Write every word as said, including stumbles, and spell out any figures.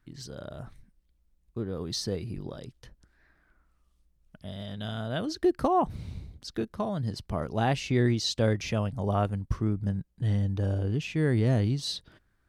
he's uh would always say he liked. And uh, that was a good call. It's a good call on his part. Last year, he started showing a lot of improvement. And uh, this year, yeah, he's